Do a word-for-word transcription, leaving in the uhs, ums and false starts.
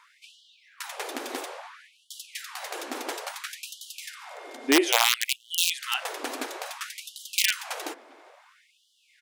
These are